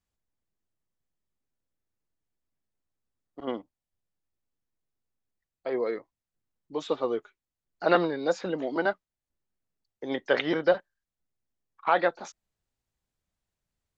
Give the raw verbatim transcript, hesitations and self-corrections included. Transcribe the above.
مم. ايوه ايوه. بص يا صديقي، انا من الناس اللي مؤمنه ان التغيير ده حاجه تحصل